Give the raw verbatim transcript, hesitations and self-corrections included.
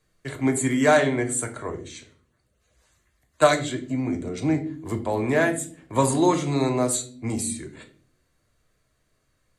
материальных сокровищах. Также и мы должны выполнять возложенную на нас миссию.